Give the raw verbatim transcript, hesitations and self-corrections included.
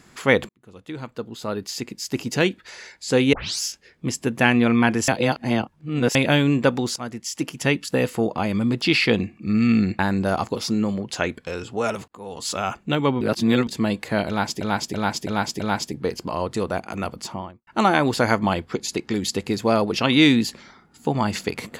thread, because I do have double-sided sticky tape. So yes, Mister Daniel Madison, yeah, yeah, I own double-sided sticky tapes, therefore I am a magician. Mm. And uh, I've got some normal tape as well, of course. Uh, no rubber bullets to make uh, elastic, elastic, elastic, elastic, elastic bits, but I'll deal with that another time. And I also have my Pritt Stick glue stick as well, which I use for my thick